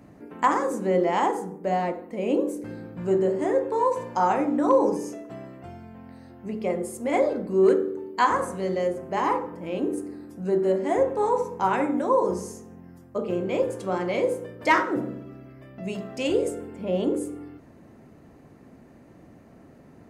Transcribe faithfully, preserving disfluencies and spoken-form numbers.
as well as bad things with the help of our nose. We can smell good as well as bad things with the help of our nose. Okay, next one is tongue. We taste things